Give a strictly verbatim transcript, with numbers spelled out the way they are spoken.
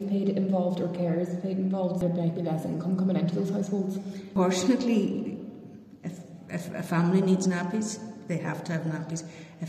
paid involved or carers paid involved, there might be less income coming into those households. Fortunately, if, if a family needs nappies, they have to have nappies. If